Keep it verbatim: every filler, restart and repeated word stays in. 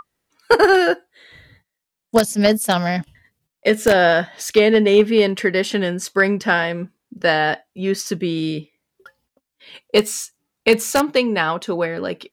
What's Midsummer? It's a Scandinavian tradition in springtime that used to be... It's it's something now to where, like,